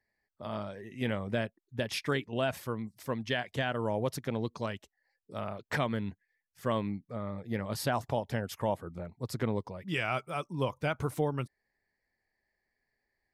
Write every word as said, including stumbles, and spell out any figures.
uh, you know, that that straight left from from Jack Catterall. What's it going to look like uh, coming from, uh, you know, a southpaw Terrence Crawford then? What's it going to look like? Yeah, uh, look, that performance